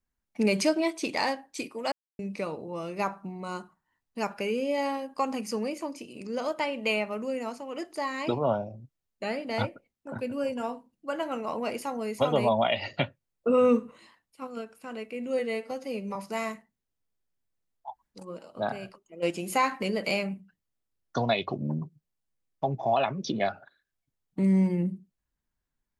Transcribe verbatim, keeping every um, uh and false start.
Ngày trước nhá, chị đã chị cũng đã từng kiểu ờ, gặp mà gặp cái ờ, con thạch sùng ấy, xong chị lỡ tay đè vào đuôi nó xong nó đứt ra Đúng ấy. rồi. Đấy đấy, một cái đuôi nó vẫn đang còn ngọ nguậy, xong rồi Vẫn sau còn đấy. hoàng ngoại. Ừ, xong rồi sau đấy cái đuôi đấy có thể mọc ra. Rồi, ok, Dạ, câu trả lời chính xác, đến lượt em. câu này cũng không khó lắm chị nhỉ. Ừ,